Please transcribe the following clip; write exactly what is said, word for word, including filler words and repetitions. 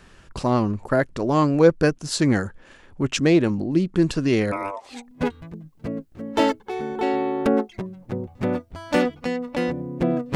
Clown cracked a long whip at the singer, which made him leap into the air.